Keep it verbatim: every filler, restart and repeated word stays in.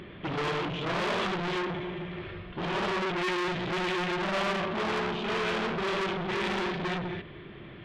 Твори, Твори,